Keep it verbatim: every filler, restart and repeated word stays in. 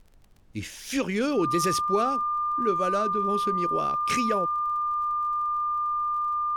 Et furieux au désespoir, le voilà devant ce miroir, criant